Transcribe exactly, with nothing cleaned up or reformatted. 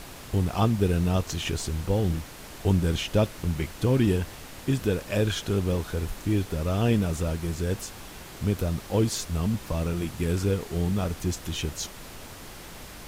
und anderen nazischen Symbolen. Und der Stadt von Victoria ist der erste, welcher vierte rein als ein Gesetz mit einem Ausnahme für religiöse und artistische Zwecke.